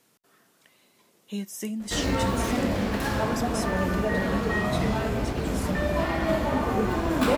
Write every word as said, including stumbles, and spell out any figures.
He had seen the shooters. That was whispered.